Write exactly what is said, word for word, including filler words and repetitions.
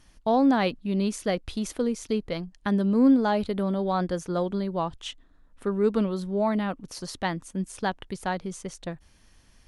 All night Eunice lay peacefully sleeping, and the moon lighted Onawanda's lonely watch, for Reuben was worn out with suspense and slept beside his sister.